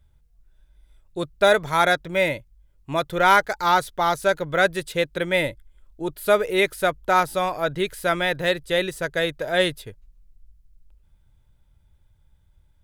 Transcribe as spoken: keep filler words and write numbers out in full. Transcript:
उत्तर भारतमे, मथुराक आसपासक ब्रज क्षेत्रमे, उत्सव एक सप्ताहसँ अधिक समय धरि चलि सकैत अछि।